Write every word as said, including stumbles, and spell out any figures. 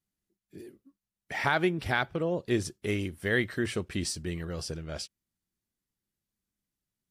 having capital is a very crucial piece to being a real estate investor.